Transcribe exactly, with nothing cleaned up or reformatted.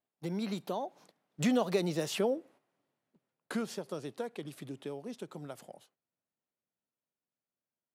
des militants d'une organisation que certains États qualifient de terroriste comme la France.